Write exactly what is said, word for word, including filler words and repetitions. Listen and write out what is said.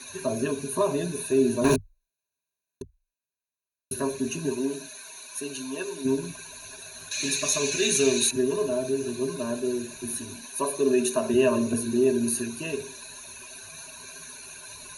fazer o que o Flamengo fez. Vai estava com um time ruim, sem dinheiro nenhum. Eles passaram três anos ganhando nada, jogando nada, enfim, só ficando meio de tabela em brasileiro, não sei o quê.